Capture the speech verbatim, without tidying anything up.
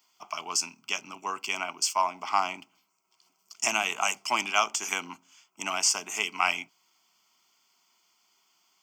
I wasn't getting the work in. I was falling behind. And I, I pointed out to him, you know, I said, hey, my